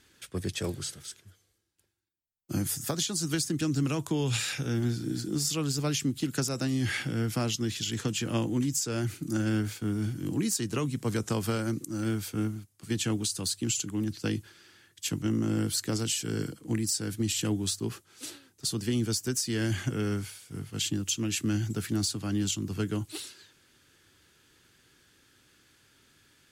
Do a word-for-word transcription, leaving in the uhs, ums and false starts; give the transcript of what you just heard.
w powiecie augustowskim? W dwa tysiące dwudziestym piątym roku zrealizowaliśmy kilka zadań ważnych, jeżeli chodzi o ulice, ulice i drogi powiatowe w powiecie augustowskim. Szczególnie tutaj chciałbym wskazać ulicę w mieście Augustów. To są dwie inwestycje. Właśnie otrzymaliśmy dofinansowanie z Rządowego